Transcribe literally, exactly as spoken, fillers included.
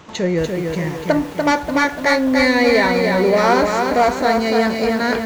Coyotika. Tempat makannya yang luas, rasanya yang enak,